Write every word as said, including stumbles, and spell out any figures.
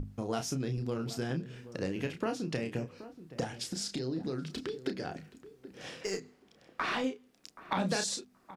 The lesson that he learns then, and then you get to present day and go, that's the skill he learns to beat the guy. It, I, I'm that's